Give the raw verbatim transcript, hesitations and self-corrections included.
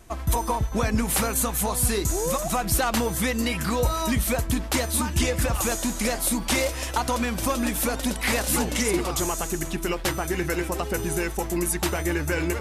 Encore, ouais, nouvelles sans forcer. Vibe ça, mauvais négo. Lui fait toute tête souké, faire faire toute traite souké. À toi même femme, lui fait toute crête souké. Quand j'aime attaquer, but qui fait l'autre, pas level. Il faut ta faire piser, faut pour musique ou pas level.